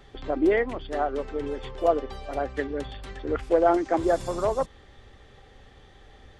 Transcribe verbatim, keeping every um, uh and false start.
También, o sea, lo que les cuadre para que les, se los puedan cambiar por droga.